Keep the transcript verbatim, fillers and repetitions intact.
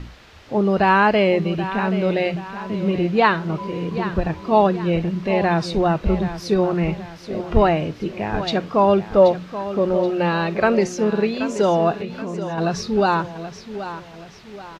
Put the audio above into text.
onorare dedicandole il Meridiano, che dunque raccoglie l'intera sua produzione poetica. Ci ha accolto con un grande sorriso e con la sua